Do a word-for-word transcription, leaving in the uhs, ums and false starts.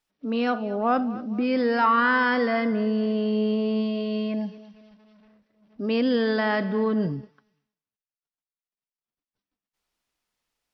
من رب العالمين من لدن